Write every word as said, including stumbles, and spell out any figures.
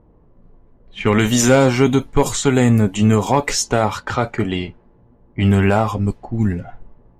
Sur le visage de porcelaine d'une rockstar craquelée, une larme coule.